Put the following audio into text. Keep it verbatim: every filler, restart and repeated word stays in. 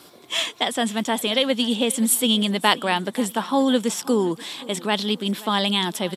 That sounds fantastic. I don't know whether you hear some singing in the background because the whole of the school has gradually been filing out over